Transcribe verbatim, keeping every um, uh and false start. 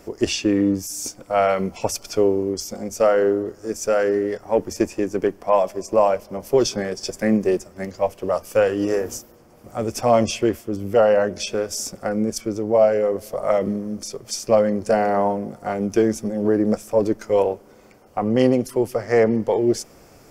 issues, um, hospitals, and so it's a Holby City is a big part of his life, and unfortunately it's just ended, I think, after about thirty years. At the time, Sharif was very anxious, and this was a way of um, sort of slowing down and doing something really methodical and meaningful for him, but also